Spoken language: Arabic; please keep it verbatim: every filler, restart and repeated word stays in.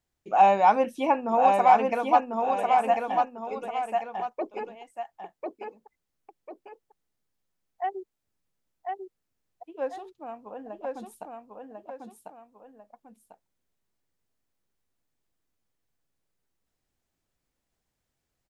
يبقى عامل فيها ان هو سبع رجاله في بعض، ان هو سبع رجاله في بعض، ان هو سبع رجاله في بعض، تقول له ايه سقه كده. ايوه شفت، ما بقول لك احمد السقا، ما بقول لك احمد السقا، ما بقول لك احمد السقا.